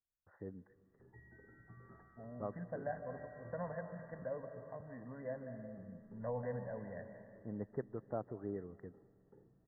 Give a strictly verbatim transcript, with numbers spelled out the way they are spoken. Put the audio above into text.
فهمت. طب وفي الفلاح برضه، بس انا ما بحبش الكبده قوي، بس اصحابي بيقولوا لي يعني ان إن هو جامد قوي يعني. ان الكبده بتاعته غير وكده.